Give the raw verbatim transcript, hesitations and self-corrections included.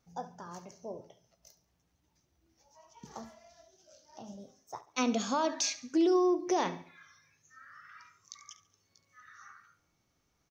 a cardboard of any size, and hot glue gun.